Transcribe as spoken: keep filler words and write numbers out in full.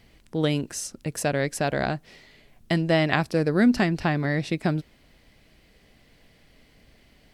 links, et cetera, et cetera. And then after the room time timer, she comes